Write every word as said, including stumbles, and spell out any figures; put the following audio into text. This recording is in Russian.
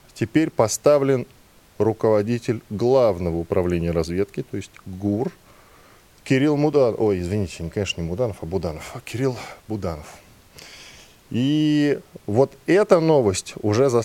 теперь поставлен руководитель Главного управления разведки, то есть ГУР, Кирилл Буданов. Ой, извините, конечно, не Буданов, а Буданов. А Кирилл Буданов. И вот эта новость уже заставила